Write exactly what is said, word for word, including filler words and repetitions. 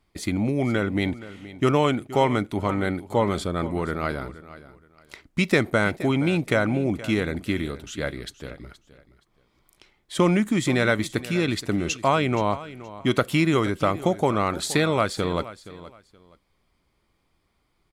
muunnelmin jo noin kolmetuhattakolmesataa vuoden ajan, pitempään kuin minkään muun kielen kirjoitusjärjestelmä. Se on nykyisin elävistä kielistä myös ainoa, jota kirjoitetaan kokonaan sellaisella